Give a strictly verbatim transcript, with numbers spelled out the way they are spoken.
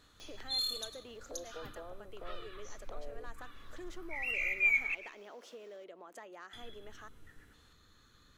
อีกห้านาทีเราจะดีขึ้นเลยค่ะจากปกติตัวอื่นอาจจะต้องใช้เวลาสักครึ่งชั่วโมงหรืออะไรเงี้ยหายแต่อันนี้โอเคเลยเดี๋ยวหมอจ่ายยาให้ดีไหมคะ